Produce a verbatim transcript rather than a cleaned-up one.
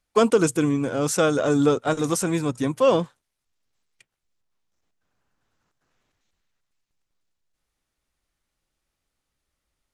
¿Cuánto les termina? O sea, ¿a, lo- a los dos al mismo tiempo?